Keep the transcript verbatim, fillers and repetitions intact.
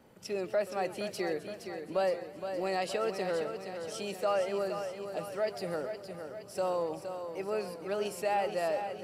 to impress my teacher, but when I showed it to her, she thought it was a threat to her. So it was really sad that